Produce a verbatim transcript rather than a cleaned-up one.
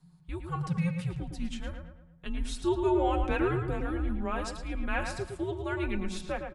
You come to be a pupil teacher, and you still go on better and better, and you rise to be a master full of learning and respect.